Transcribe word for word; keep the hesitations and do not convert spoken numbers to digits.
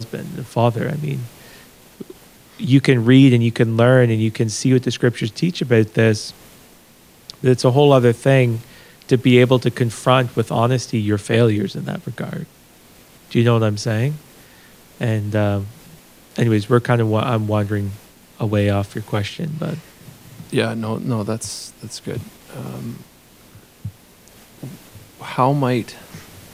husband and father. I mean, you can read and you can learn and you can see what the scriptures teach about this. But it's a whole other thing to be able to confront with honesty your failures in that regard. Do you know what I'm saying? And um, anyways, we're kind of I'm wandering away off your question, but yeah, no, no, that's that's good. Um, how might